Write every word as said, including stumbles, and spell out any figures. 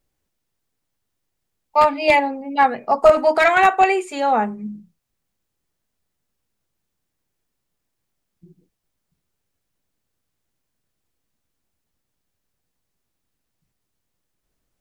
Corrieron de una vez. O co- buscaron a la policía o algo.